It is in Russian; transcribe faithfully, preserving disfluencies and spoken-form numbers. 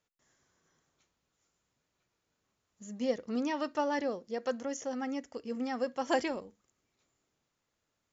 сбер у меня выпал орел я подбросила монетку и у меня выпал орел